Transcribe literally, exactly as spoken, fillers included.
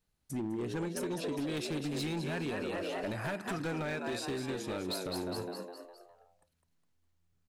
Yaşamak istediğin şekilde yaşayabileceğin her yer var. Yani her türden hayat yaşayabiliyorsun abi İstanbul'da.